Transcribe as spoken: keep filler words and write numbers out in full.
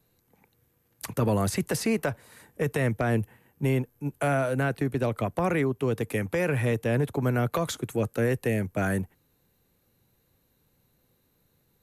tavallaan sitten siitä eteenpäin, niin ää, nämä tyypit alkaa pariutua ja tekee perheitä. Ja nyt kun mennään kaksikymmentä vuotta eteenpäin,